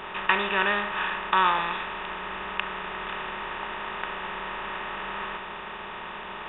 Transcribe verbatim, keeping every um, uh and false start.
and you're gonna um